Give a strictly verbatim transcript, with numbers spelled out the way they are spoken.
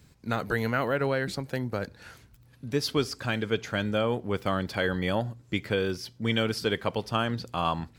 not bring them out right away or something, but... This was kind of a trend, though, with our entire meal, because we noticed it a couple times. Um,